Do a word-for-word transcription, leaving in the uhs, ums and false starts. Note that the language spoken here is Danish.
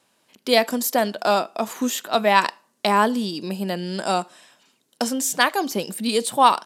det er konstant at, at huske at være ærlige med hinanden, og, og sådan snakke om ting, fordi jeg tror,